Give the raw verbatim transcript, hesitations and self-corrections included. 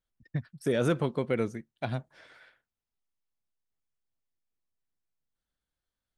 Sí, hace poco, pero sí. Ajá.